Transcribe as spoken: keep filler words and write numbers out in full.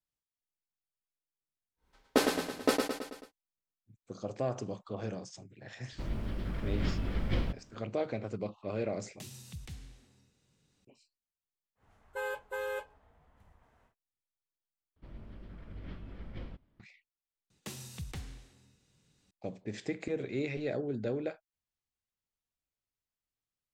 افتكرتها تبقى القاهرة أصلا في الآخر. ماشي. افتكرتها كانت هتبقى القاهرة أصلا. طب تفتكر إيه هي أول دولة